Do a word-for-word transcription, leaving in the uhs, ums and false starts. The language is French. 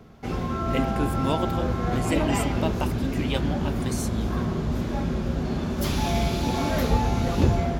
Elles peuvent mordre, mais elles ne sont pas particulièrement agressives.